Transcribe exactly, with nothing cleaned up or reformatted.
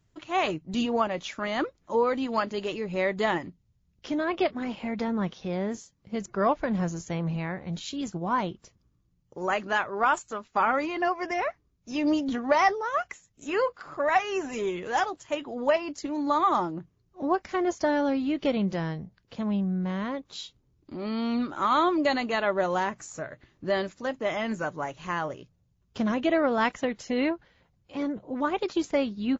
Okay, do you want to trim or do you want to get your hair done? Can I get my hair done like his? His girlfriend has the same hair, and she's white. Like that Rastafarian over there? You mean dreadlocks? You crazy! That'll take way too long. What kind of style are you getting done? Can we match? Mm, I'm gonna get a relaxer, then flip the ends up like Hallie. Can I get a relaxer too? And why did you say you